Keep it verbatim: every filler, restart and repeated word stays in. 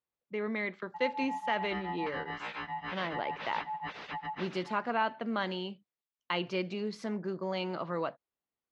They were married for fifty-seven years, and I like that. We did talk about the money. I did do some Googling over what